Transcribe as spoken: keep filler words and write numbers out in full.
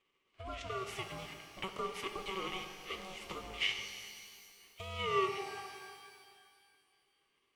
Možnou si mě na konci udělali peníz pro myši.